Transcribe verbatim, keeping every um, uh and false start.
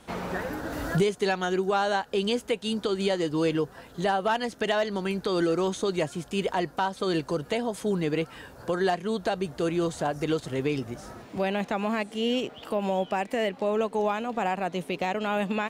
Desde la madrugada, en este quinto día de duelo, La Habana esperaba el momento doloroso de asistir al paso del cortejo fúnebre por la ruta victoriosa de los rebeldes. Bueno, estamos aquí como parte del pueblo cubano para ratificar una vez más